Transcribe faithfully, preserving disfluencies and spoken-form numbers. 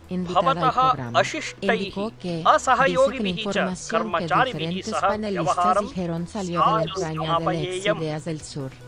भवतः अशिष्टैः असहयोगिभिः च कर्मचारिभिः सह व्यवहारं स्थातुं स्थापयेयम्।